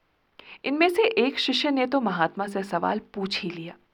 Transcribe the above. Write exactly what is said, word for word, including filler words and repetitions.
इनमें से एक शिष्य ने तो महात्मा से सवाल पूछ ही लिया।